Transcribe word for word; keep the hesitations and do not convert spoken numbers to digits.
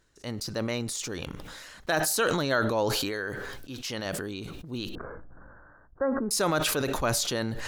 into the mainstream. That's certainly our goal here each and every week. Thank you so much for the question.